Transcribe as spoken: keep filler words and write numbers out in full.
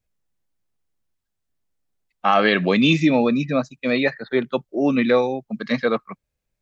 A ver, buenísimo, buenísimo, así que me digas que soy el top uno y luego competencia de otros.